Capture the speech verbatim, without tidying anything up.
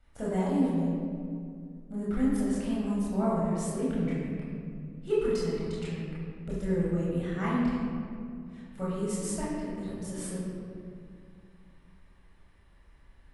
So that evening, when the princess came once more with her sleeping drink, he pretended to drink, but threw it away behind him, for he suspected that it was asleep.